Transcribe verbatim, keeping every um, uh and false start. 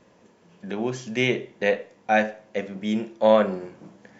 the worst date that I've ever been on